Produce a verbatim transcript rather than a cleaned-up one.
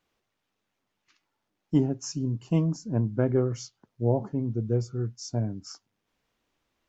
He had seen kings and beggars walking the desert sands.